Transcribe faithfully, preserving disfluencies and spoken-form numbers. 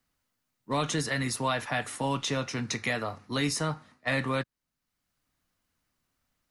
Rogers and his wife had four children together: Lisa, Edward,